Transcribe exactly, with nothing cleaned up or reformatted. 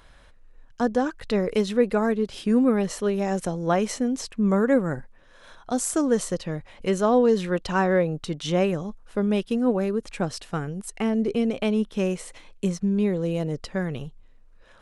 A doctor is regarded humorously as a licensed murderer. A solicitor is always retiring to jail for making away with trust funds, and in any case is merely an attorney.